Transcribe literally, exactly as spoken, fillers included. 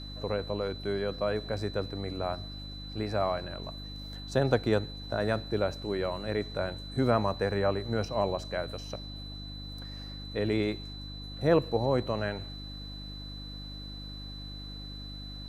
Tureita löytyy, joita ei ole käsitelty millään lisäaineella. Sen takia tämä jättiläistuija on erittäin hyvä materiaali myös allaskäytössä. Eli helppohoitoinen,